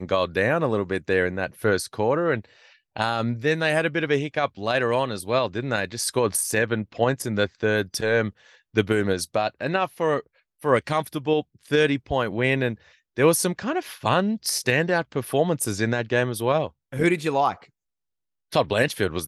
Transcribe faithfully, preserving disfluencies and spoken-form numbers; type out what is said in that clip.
go down a little bit there in that first quarter. And um, then they had a bit of a hiccup later on as well, didn't they? Just scored seven points in the third term, the Boomers, but enough for, for a comfortable thirty point win. And there was some kind of fun standout performances in that game as well. Who did you like? Todd Blanchfield was